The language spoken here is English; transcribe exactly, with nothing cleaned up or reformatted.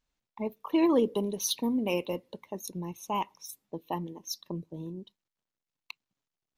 "I've clearly been discriminated because of my sex," the feminist complained.